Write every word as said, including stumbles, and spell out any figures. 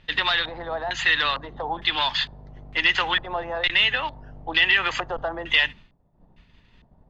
el tema de lo que es el balance de, lo, de estos últimos, en estos últimos días de enero, un enero que fue totalmente